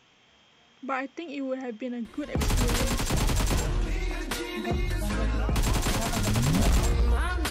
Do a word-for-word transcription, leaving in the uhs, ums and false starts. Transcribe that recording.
But I think it would have been a good experience.